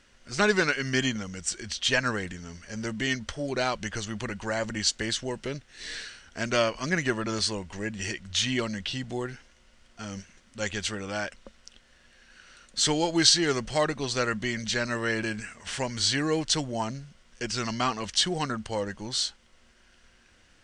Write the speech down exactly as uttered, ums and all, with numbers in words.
It's not even emitting them, it's it's generating them. And they're being pulled out because we put a gravity space warp in. And uh, I'm going to get rid of this little grid. You hit G on your keyboard. Um, that gets rid of that. So what we see are the particles that are being generated from zero to one. It's an amount of two hundred particles.